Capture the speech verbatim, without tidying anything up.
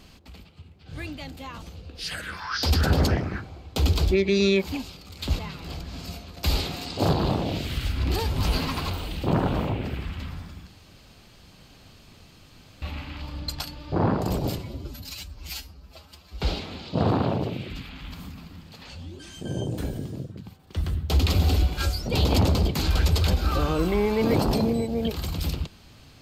Bring them down. Shadows traveling. Really?